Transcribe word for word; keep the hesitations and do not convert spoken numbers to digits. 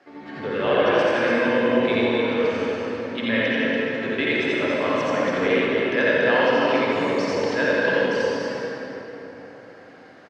The largest animal looking on Earth. Imagine the biggest of ones might weigh ten thousand kilograms or ten tons.